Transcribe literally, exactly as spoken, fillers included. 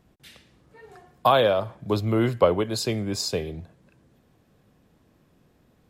Aya was moved by witnessing this scene.